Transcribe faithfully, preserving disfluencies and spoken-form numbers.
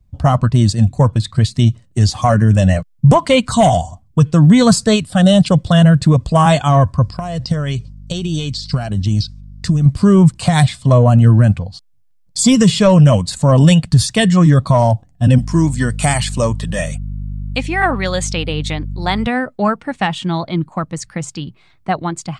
properties in Corpus Christi is harder than ever. Book a call with the Real Estate Financial Planner to apply our proprietary eighty-eight strategies to improve cash flow on your rentals. See the show notes for a link to schedule your call and improve your cash flow today. If you're a real estate agent, lender, or professional in Corpus Christi that wants to